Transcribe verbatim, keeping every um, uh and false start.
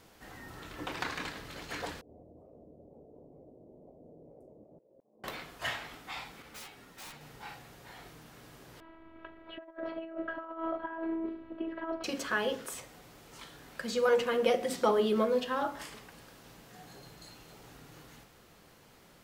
Too tight because you want to try and get this volume on the top.